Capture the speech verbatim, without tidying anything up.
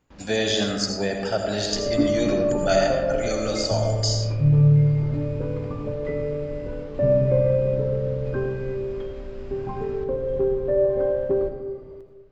Versions were published in Europe by Riolosoft.